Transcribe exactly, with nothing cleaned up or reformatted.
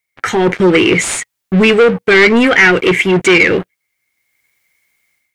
Call police. We will burn you out if you do.